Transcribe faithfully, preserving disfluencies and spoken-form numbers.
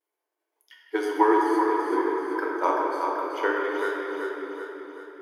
His words, words, cantatas, church,